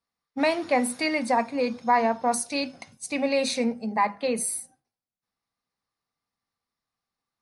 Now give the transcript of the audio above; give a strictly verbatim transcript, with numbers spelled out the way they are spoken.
Men can still ejaculate via prostate stimulation in that case.